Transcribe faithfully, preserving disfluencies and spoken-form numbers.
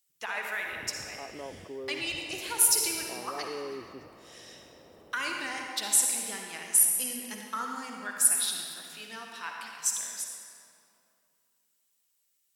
dive right into it. Uh, no, glue. I mean, it has to do with uh, wine. Really just... I met Jessica Yanez in an online work session for female podcasters.